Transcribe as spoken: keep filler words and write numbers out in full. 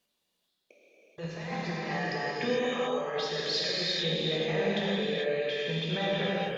The fact that two hours of search can be an end to the urgent matter.